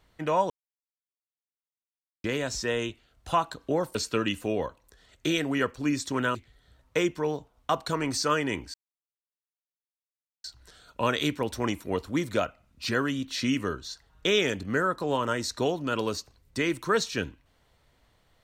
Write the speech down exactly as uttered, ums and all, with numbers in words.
dollars. J S A Puck Orphis thirty-four. And we are pleased to announce April upcoming signings. On April twenty-fourth, we've got Jerry Cheevers and Miracle on Ice gold medalist Dave Christian.